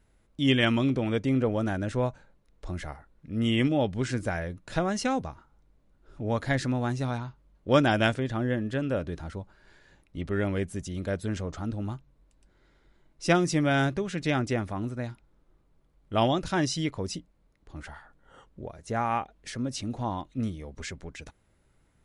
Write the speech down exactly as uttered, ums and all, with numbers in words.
一脸懵懂地盯着我奶奶说：“彭婶儿，你莫不是在开玩笑吧？”我开什么玩笑呀？我奶奶非常认真地对他说：“你不认为自己应该遵守传统吗？乡亲们都是这样建房子的呀。”老王叹息一口气：“彭婶儿，我家什么情况你又不是不知道。